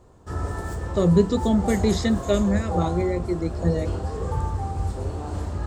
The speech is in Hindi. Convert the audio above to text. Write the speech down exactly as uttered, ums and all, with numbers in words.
तो अभी तो कंपटीशन कम है, अब आगे जाके देखा जाएगा।